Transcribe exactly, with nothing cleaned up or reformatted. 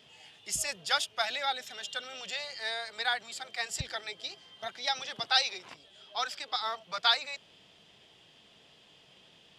इससे जस्ट पहले वाले सेमेस्टर में मुझे ए, मेरा एडमिशन कैंसिल करने की प्रक्रिया मुझे बताई गई थी और इसके बताई गई